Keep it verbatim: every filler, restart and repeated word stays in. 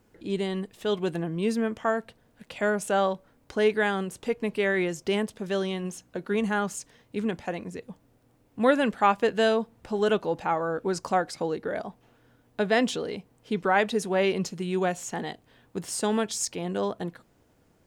Eden, filled with an amusement park, a carousel, playgrounds, picnic areas, dance pavilions, a greenhouse, even a petting zoo. More than profit, though, political power was Clark's holy grail. Eventually, he bribed his way into the U S Senate with so much scandal and